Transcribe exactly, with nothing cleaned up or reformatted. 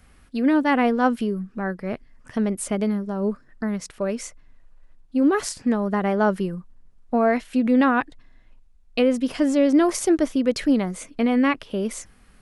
"You know that I love you, Margaret," Clement said in a low, earnest voice. "You must know that I love you. Or if you do not, it is because there is no sympathy between us, and in that case,